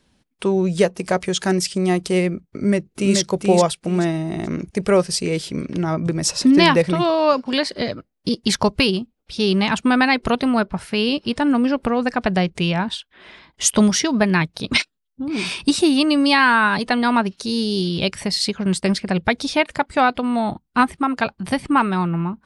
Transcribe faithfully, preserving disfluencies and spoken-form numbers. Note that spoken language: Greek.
του γιατί κάποιος κάνει σκηνιά και με τι με σκοπό, τι... ας πούμε, τι πρόθεση έχει να μπει μέσα σε αυτή ναι, την τέχνη. Ναι, αυτό που λες, ε, οι, οι σκοποί ποιοι είναι. Ας πούμε, εμένα η πρώτη μου επαφή ήταν νομίζω προ δεκαπενταετίας στο Μουσείο Μπενάκη. Mm. Είχε γίνει μια, ήταν μια ομαδική έκθεση σύγχρονης τέχνης και τα λοιπά και είχε έρθει κάποιο άτομο, αν θυμάμαι καλά, δεν θυμάμαι όνομα,